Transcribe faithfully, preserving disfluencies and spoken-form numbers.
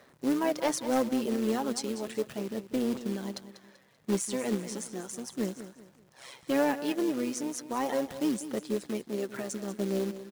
We might as well be in reality what we played at being tonight, Mister and Missus Nelson Smith. There are even reasons why I'm pleased that you've made me a present of a name.